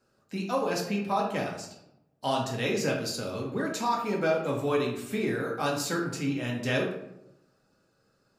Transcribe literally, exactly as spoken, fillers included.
The O S P Podcast. On today's episode, we're talking about avoiding fear, uncertainty, and doubt,